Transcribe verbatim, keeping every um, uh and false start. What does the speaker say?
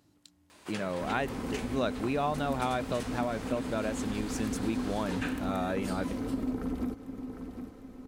You know, I look. We all know how I felt. How I felt about S M U since week one. Uh, you know, I've